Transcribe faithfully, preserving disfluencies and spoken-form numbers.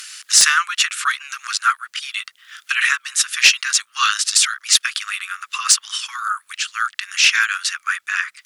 The sound which had frightened them was not repeated, but it had been sufficient as it was to start me speculating on the possible horror which lurked in the shadows at my back.